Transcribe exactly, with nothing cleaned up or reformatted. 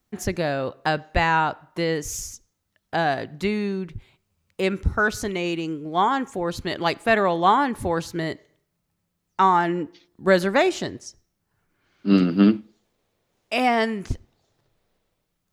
months ago about this uh, dude impersonating law enforcement, like federal law enforcement on reservations. Mm-hmm. And